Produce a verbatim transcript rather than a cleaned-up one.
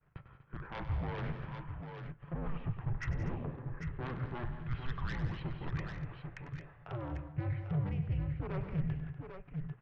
There's so many things that I could, that I could